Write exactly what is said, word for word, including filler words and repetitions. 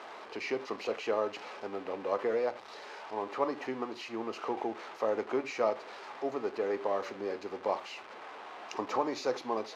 to shoot from six yards in the Dundalk area. And on twenty-two minutes, Jonas Coco fired a good shot over the Derry bar from the edge of the box. On twenty-six minutes,